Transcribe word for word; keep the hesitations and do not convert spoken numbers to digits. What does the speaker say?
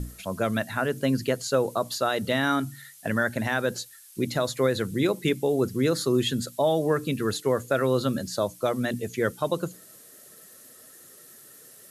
government. How did things get so upside down? At American Habits, we tell stories of real people with real solutions, all working to restore federalism and self-government. If you're a public